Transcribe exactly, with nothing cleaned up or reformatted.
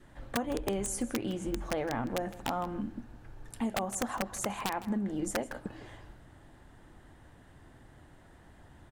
but it is super easy to play around with. Um, it also helps to have the music